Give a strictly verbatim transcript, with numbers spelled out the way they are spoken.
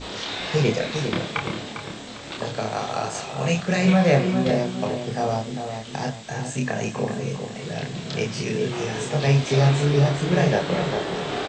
手入れちゃうんですよ。だからそれくらいまではみんなやっぱ沖縄暑いから行こうぜってなるんで、じゅうにがつとかいちがつぐらいだと